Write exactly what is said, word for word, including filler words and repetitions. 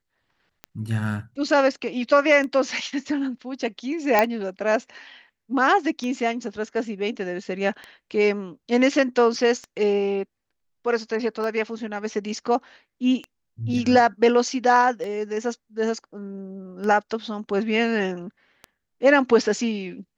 Ya. Tú sabes que, y todavía entonces, estoy hablando, pucha, quince años atrás, más de quince años atrás, casi veinte debe ser ya, que mm, en ese entonces, eh, por eso te decía, todavía funcionaba ese disco y, y Ya. la velocidad eh, de esas, de esas mm, laptops son pues bien, eran pues así.